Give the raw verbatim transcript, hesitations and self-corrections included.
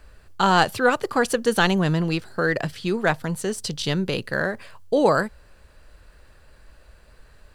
Uh, throughout the course of Designing Women, we've heard a few references to Jim Bakker or